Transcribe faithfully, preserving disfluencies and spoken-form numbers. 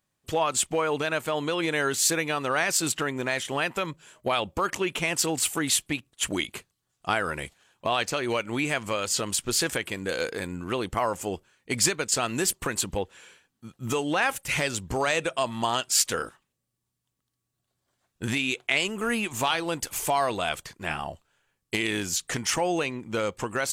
Applaud spoiled N F L millionaires sitting on their asses during the national anthem, while Berkeley cancels Free Speech Week. Irony. Well, I tell you what, we have uh, some specific and, uh, and really powerful exhibits on this principle. The left has bred a monster. The angry, violent far left now is controlling the progressive